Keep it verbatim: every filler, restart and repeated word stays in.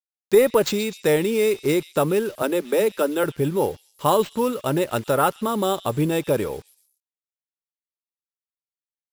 તે પછી, તેણીએ એક તમિલ અને બે કન્નડ ફિલ્મો, હાઉસફુલ અને અંતરાત્મામાં અભિનય કર્યો.